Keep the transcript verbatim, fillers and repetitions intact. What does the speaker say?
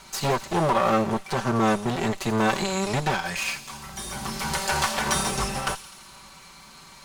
توفيت امرأة متهمة بالانتماء لداعش.